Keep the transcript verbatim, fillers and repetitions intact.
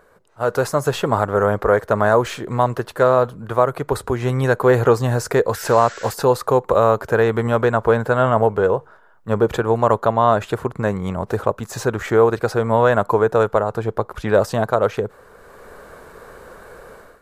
Ale to je snad se všema hardwarovými projektama. Já už mám teďka dva roky po zpoždění takový hrozně hezký oscilát, osciloskop, který by měl být napojený ten na mobil. Měl by před dvouma rokama a ještě furt není. No. Ty chlapíci se dušujou, teďka se vymlouvají na covid a vypadá to, že pak přijde asi nějaká další